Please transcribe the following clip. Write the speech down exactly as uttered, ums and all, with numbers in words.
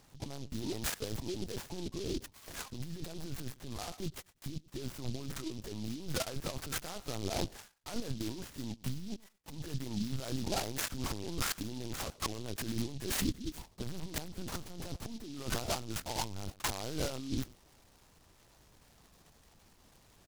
hat man die entsprechende Investment Grade. Und diese ganze Systematik gibt es sowohl für Unternehmen als auch für Staatsanleihen. Allerdings sind die hinter den jeweiligen Einstufungen stehenden Faktoren natürlich unterschiedlich. Das ist ein ganz interessanter Punkt, den du gerade angesprochen hast, Karl. Ähm,